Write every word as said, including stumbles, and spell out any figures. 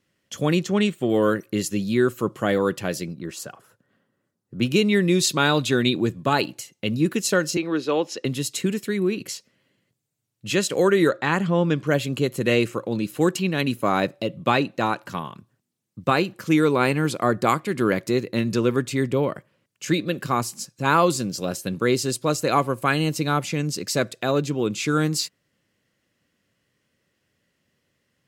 twenty twenty-four is the year for prioritizing yourself. Begin your new smile journey with Byte, and you could start seeing results in just two to three weeks. Just order your at-home impression kit today for only fourteen ninety-five dollars at byte dot com. Byte clear liners are doctor-directed and delivered to your door. Treatment costs thousands less than braces, plus they offer financing options, accept eligible insurance.